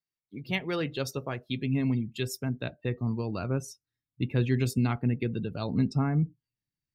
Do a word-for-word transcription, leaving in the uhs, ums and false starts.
you can't really justify keeping him when you just spent that pick on Will Levis because you're just not going to give the development time.